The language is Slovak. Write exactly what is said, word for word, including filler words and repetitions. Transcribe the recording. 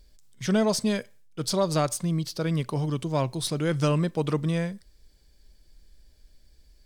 Že je vlastně docela vzácný mít tady někoho, kdo tu válku sleduje velmi podrobně.